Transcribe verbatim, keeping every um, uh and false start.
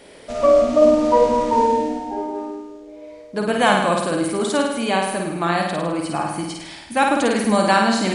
Dobar dan, poštovani slušalci, ja sam Maja Čolović-Vasić. Započeli smo današnjem